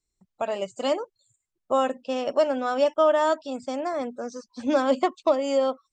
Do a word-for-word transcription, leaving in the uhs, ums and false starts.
para el estreno, porque, bueno, no había cobrado quincena, entonces pues, no había podido